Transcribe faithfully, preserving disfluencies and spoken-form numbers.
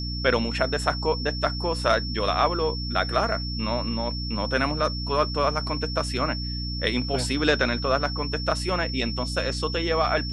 pero muchas de, esas de estas cosas yo las hablo la clara, no, no, no tenemos la, todas las contestaciones, es imposible sí. tener todas las contestaciones, y entonces eso te lleva al